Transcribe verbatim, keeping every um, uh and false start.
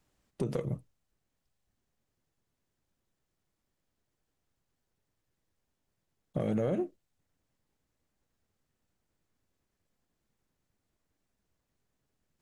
Te toca. A ver, a ver.